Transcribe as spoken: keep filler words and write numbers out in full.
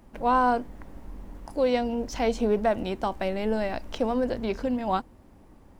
ว่ากูยังใช้ชีวิตแบบนี้ต่อไปเรื่อยๆอะคิดว่ามันจะดีขึ้นไหมวะ